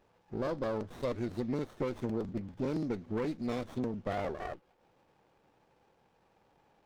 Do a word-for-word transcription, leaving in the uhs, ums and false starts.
Lobo said his administration will begin the Great National Dialogue.